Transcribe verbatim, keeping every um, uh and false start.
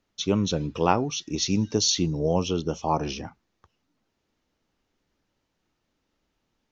decoracions en claus i cintes sinuoses de forja.